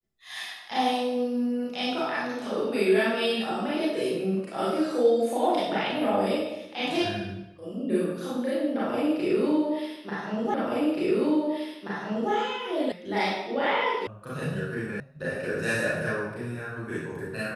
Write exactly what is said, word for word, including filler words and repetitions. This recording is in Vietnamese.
An An có ăn thử mì ramen ở mấy cái tiệm ở cái khu phố Nhật Bản rồi ấy, An thấy À. cũng được, không đến nỗi, kiểu, mặn quá nỗi, kiểu, mặn quá hay là lạt quá. Có thể nhiều khi để để, kiểu, gia giảm cho cái, a, hương vị của Việt Nam